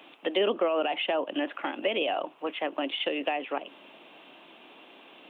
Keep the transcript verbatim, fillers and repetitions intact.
the little girl that I show in this current video, which I'm going to show you guys right